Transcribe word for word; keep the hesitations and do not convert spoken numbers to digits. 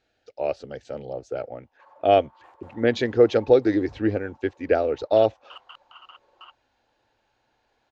It's awesome. My son loves that one. Um, mention Coach Unplugged. They'll give you three hundred fifty dollars off.